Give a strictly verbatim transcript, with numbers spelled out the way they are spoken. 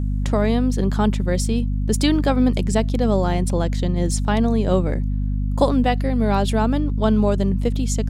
Moratoriums and controversy, the Student Government Executive Alliance election is finally over. Colton Becker and Miraz Rahman won more than fifty-six